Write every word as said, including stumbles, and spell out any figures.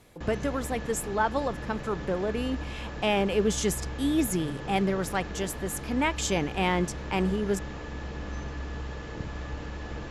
But there was like this level of comfortability, and it was just easy, and there was like just this connection, and and he was